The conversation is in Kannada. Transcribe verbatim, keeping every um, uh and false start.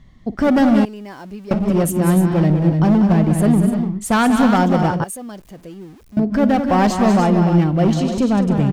ಮುಖದ ಮೇಲಿನ ಅಭಿವ್ಯಕ್ತಿಯ ಸ್ನಾಯುಗಳನ್ನು ಅಲುಗಾಡಿಸಲು ಸಾಧ್ಯವಾಗದ ಅಸಮರ್ಥತೆಯು ಮುಖದ ಪಾರ್ಶ್ವವಾಯುವಿನ ವೈಶಿಷ್ಟ್ಯವಾಗಿದೆ.